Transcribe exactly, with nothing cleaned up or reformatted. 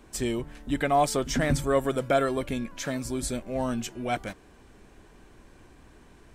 to, you can also transfer over the better looking translucent orange weapon.